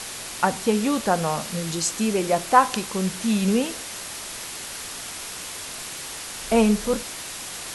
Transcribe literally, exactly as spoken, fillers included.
ti aiutano nel gestire gli attacchi continui, è importante